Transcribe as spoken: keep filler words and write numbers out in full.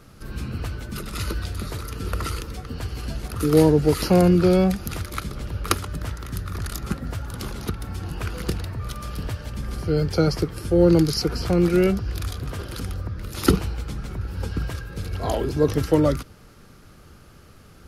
War of Wakanda. Fantastic Four, number six hundred. Always looking for like